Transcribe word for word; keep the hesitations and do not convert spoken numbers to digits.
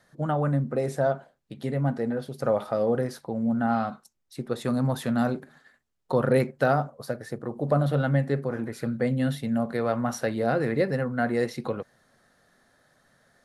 una buena empresa que quiere mantener a sus trabajadores con una situación emocional correcta, o sea, que se preocupa no solamente por el desempeño, sino que va más allá, debería tener un área de psicología.